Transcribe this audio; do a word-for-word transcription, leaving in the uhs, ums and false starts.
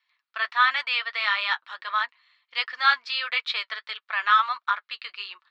പ്രധാന ദേവതയായ ഭഗവാൻ രഘുനാഥ്ജിയുടെ ക്ഷേത്രത്തിൽ പ്രണാമം അർപ്പിക്കുകയും